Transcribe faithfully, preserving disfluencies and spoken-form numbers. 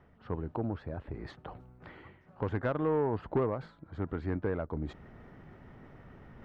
sobre cómo se hace esto. José Carlos Cuevas es el presidente de la comisión.